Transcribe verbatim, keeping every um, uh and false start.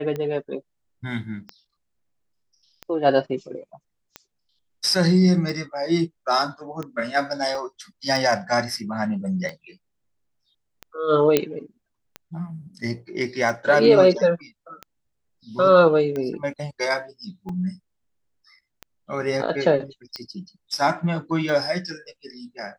जगह जगह पे, हम्म हम्म। तो ज्यादा सही पड़ेगा। सही है मेरे भाई, प्लान तो बहुत बढ़िया बनाए हो, छुट्टियां यादगार इसी बहाने बन जाएंगी। हाँ वही वही। हाँ, एक एक यात्रा भी चलिए हो भाई फिर। जाएगी। बहुत हाँ वही वही। समय कहीं गया भी नहीं घूमने, और एक अच्छा अच्छा। अच्छी चीज है। साथ में कोई है चलने के लिए क्या?